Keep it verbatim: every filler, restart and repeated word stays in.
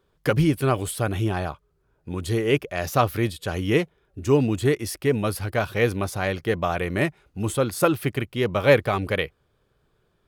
کبھی اتنا غصہ نہیں آیا۔ مجھے ایک ایسا فریج چاہیے جو مجھے اس کے مضحکہ خیز مسائل کے بارے میں مسلسل فکر کیے بغیر کام کرے!